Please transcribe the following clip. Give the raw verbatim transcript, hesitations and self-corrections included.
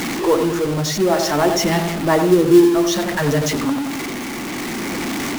informazioa zabaltzeak balio du gauzak aldatzeko.